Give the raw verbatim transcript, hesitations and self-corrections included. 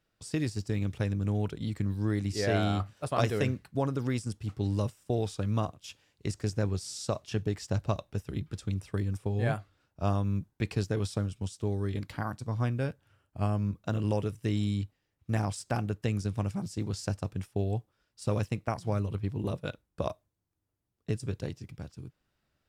Sidious is doing and playing them in order, you can really yeah, see. That's what I'm I doing. think one of the reasons people love four so much is because there was such a big step up between between three and four. Yeah. Um, because there was so much more story and character behind it. Um, and a lot of the now standard things in Final Fantasy was set up in four. So I think that's why a lot of people love it. But it's a bit dated compared to